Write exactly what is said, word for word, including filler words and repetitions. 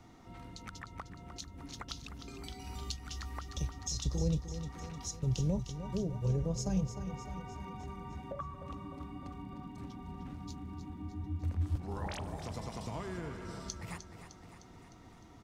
Oke, cukup unik. Sebelum penuh, uh, boleh raw sign.